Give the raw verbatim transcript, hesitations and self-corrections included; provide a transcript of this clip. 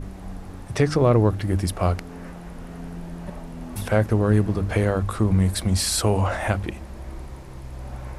It takes a lot of work to get these podcasts. The fact that we're able to pay our crew makes me so happy.